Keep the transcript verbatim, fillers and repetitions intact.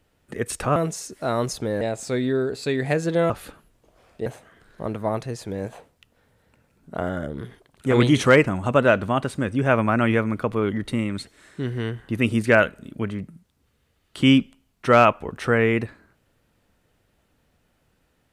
It's tough. On, on Smith. Yeah, so you're so you're hesitant yeah, on Devontae Smith. Um, yeah, I would mean, you trade him? How about that, Devonta Smith? You have him. I know you have him in a couple of your teams. Mm-hmm. Do you think he's got? Would you keep, drop, or trade?